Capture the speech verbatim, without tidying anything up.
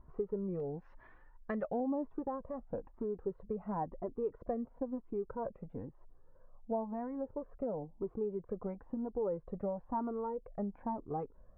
horses and mules, and almost without effort food was to be had at the expense of a few cartridges, while very little skill was needed for Griggs and the boys to draw salmon-like and trout-like